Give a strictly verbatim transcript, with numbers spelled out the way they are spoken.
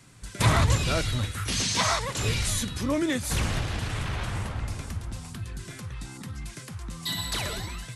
ダークナイフエクスプロミネンス。